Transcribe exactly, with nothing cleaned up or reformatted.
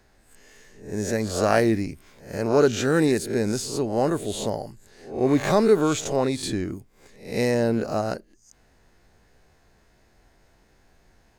and his anxiety. And what a journey it's been. This is a wonderful psalm. When we come to verse twenty-two, and uh,